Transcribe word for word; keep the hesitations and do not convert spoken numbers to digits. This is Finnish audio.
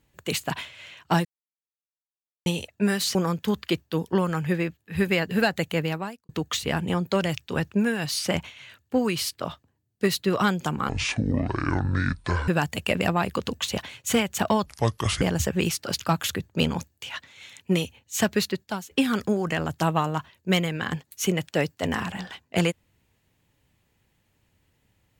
Niin myös kun on tutkittu luonnon hyvi, hyviä, hyvätekeviä vaikutuksia, niin on todettu, että myös se puisto pystyy antamaan sulle ei ole niitä hyvätekeviä vaikutuksia. Se, että sä oot vaikka siellä se viisitoista kaksikymmentä minuuttia, niin sä pystyt taas ihan uudella tavalla menemään sinne töitten äärelle. Eli